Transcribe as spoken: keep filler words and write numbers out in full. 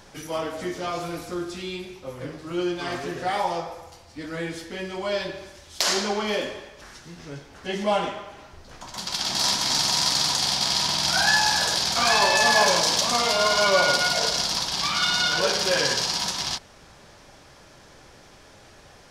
Just bought a two thousand thirteen, oh, yeah. really nice Impala. It's getting ready to spin the wind. Spin the wind. Big money. Oh, oh, oh. Let's see.